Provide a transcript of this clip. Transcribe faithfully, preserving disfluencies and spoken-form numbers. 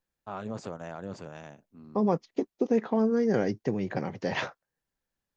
あ、ありますよね。ありますよね。うまあまん。あ、チケット代変わらないなら行ってもいいかな、みたいな。